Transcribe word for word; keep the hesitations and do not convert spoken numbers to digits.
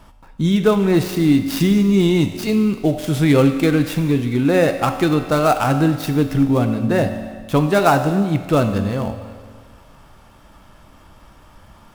이덕래 씨 지인이 찐 옥수수 열 개를 챙겨주길래 아껴뒀다가 아들 집에 들고 왔는데 정작 아들은 입도 안 되네요.